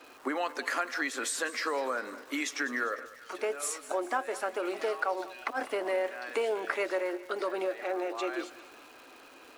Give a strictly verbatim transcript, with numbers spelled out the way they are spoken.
Puteți conta pe Statele Unite ca un partener de încredere în domeniul energetic.